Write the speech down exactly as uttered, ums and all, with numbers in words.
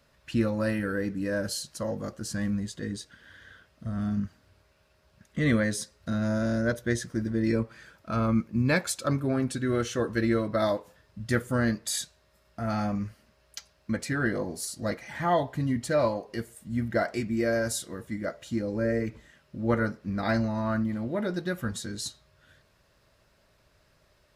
P L A or A B S. It's all about the same these days. Um, anyways, uh, that's basically the video. Um, next, I'm going to do a short video about different um, materials. Like, how can you tell if you've got A B S or if you got P L A? What are nylon? You know, what are the differences?